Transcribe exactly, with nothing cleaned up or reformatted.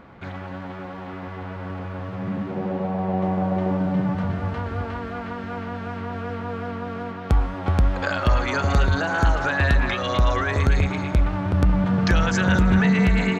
Oh, your love and glory doesn't mean